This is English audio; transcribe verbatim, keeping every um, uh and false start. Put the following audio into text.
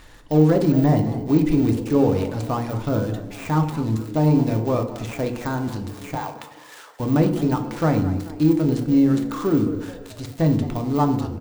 Already men, weeping with joy, as I have heard, shouting and staying their work to shake hands and to shout, were making up trains, even as near as Crewe, to descend upon London.